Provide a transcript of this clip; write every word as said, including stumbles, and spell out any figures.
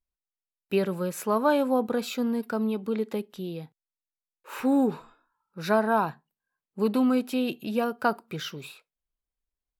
Первые слова его, обращенные ко мне, были такие: «Фу, жара! Вы думаете, я как пишусь?»